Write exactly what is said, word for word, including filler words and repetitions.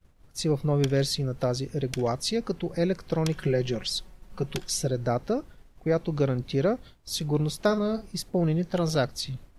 си в нови версии на тази регулация, като Electronic Ledgers, като средата, която гарантира сигурността на изпълнени транзакции.